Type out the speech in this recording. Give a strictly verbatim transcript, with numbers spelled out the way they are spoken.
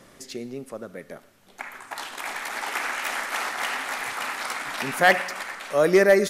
It's changing for the better. In fact, earlier I used